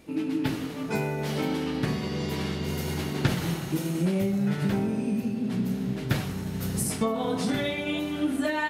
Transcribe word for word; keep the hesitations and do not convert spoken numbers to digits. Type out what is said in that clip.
In peace, small dreams that